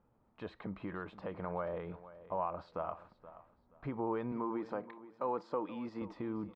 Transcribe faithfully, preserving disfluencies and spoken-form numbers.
just computers taking away a lot of stuff. People in movies like, oh, it's so easy to